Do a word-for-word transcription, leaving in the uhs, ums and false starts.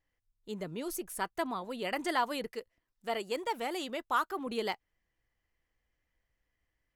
இந்த மியூசிக் சத்தமாவும் எடஞ்சலாவும் இருக்கு, வேற எந்த வேலையுமே பாக்க முடியல.